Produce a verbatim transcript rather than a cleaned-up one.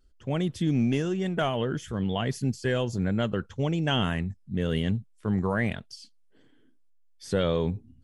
twenty-two million dollars from license sales and another twenty-nine million dollars from grants. So